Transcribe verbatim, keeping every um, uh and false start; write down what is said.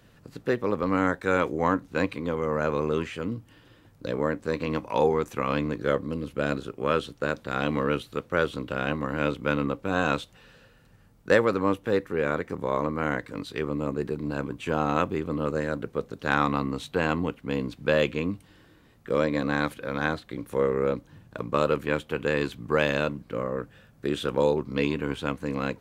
The people of America weren't thinking of a revolution. They weren't thinking of overthrowing the government as bad as it was at that time or as the present time or has been in the past. They were the most patriotic of all Americans, even though they didn't have a job, even though they had to put the town on the stem, which means begging, going in after and asking for a, a butt of yesterday's bread or a piece of old meat or something like